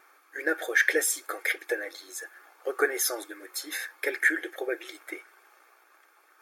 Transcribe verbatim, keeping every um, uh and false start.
Une approche classique en cryptanalyse, reconnaissance de motifs, calcul de probabilité.